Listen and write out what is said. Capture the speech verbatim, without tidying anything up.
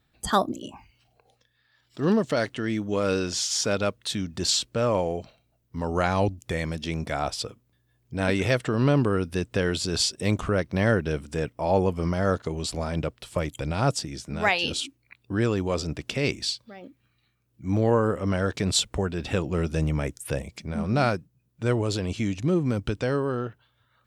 Tell me. The Rumor Factory was set up to dispel morale-damaging gossip. Now, you have to remember that there's this incorrect narrative that all of America was lined up to fight the Nazis, and that right. just really wasn't the case. Right. More Americans supported Hitler than you might think. Now, mm-hmm. not there wasn't a huge movement, but there were